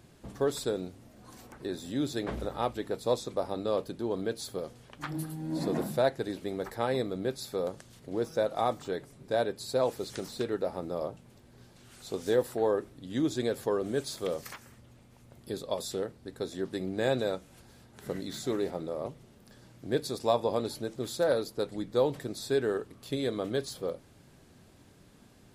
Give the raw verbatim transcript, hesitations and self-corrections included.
a person is using an object that's also bahana to do a mitzvah. So the fact that he's being makayim a mitzvah with that object, that itself is considered a hana. So therefore, using it for a mitzvah is aser, because you're being nana from Isuri hana. Mitzvahs lav lohanis nitnu says that we don't consider kiyam a mitzvah